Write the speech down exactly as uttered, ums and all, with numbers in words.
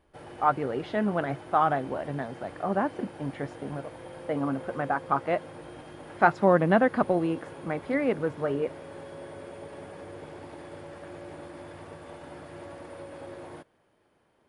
ovulation when I thought I would. And I was like, oh, that's an interesting little thing I'm going to put in my back pocket. Fast forward another couple weeks, my period was late.